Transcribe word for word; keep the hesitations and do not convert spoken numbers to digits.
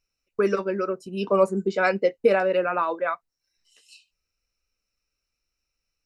quello che loro ti dicono semplicemente per avere la laurea.